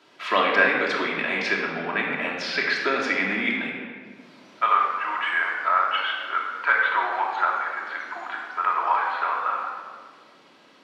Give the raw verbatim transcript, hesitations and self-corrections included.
Friday between eight in the morning and six thirty in the evening. Hello, George here. Uh, just uh, text or WhatsApp if it's important, but otherwise, uh,